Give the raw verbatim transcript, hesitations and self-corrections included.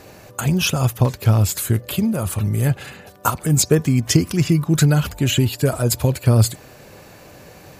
Einschlaf-Podcast für Kinder von mir. Ab ins Bett, die tägliche Gute-Nacht-Geschichte als Podcast.